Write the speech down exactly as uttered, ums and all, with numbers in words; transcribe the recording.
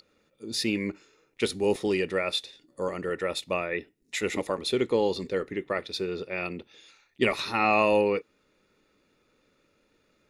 seem just woefully addressed or under-addressed by traditional pharmaceuticals and therapeutic practices, and, you know, how